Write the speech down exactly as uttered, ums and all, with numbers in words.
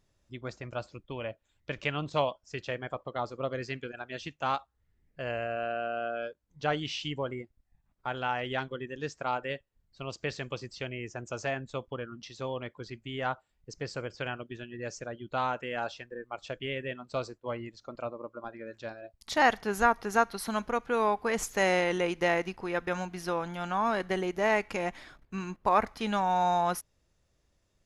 di queste infrastrutture. Perché non so se ci hai mai fatto caso, però per esempio nella mia città eh, già gli scivoli alla- agli angoli delle strade sono spesso in posizioni senza senso oppure non ci sono e così via. E spesso persone hanno bisogno di essere aiutate a scendere il marciapiede. Non so se tu hai riscontrato problematiche del genere. Certo, esatto, esatto, sono proprio queste le idee di cui abbiamo bisogno, no? E delle idee che mh, portino